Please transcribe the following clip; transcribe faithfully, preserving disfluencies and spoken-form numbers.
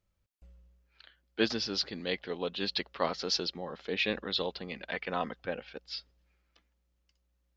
Businesses can make their logistic processes more efficient, resulting in economic benefits.